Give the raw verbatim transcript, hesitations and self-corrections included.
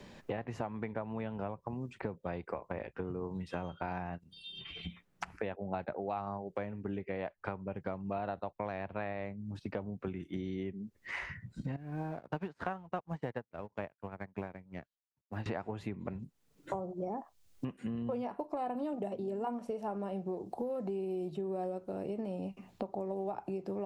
Ya di samping kamu yang galak, kamu juga baik kok. Kayak dulu misalkan kayak aku nggak ada uang, aku pengen beli kayak gambar-gambar atau kelereng, mesti kamu beliin. Ya tapi sekarang tak masih ada tahu kayak kelereng-kelerengnya masih aku simpen. Oh ya? Mm-mm. Punya aku kelerengnya udah hilang sih sama ibuku, dijual ke ini toko luwak gitu loh.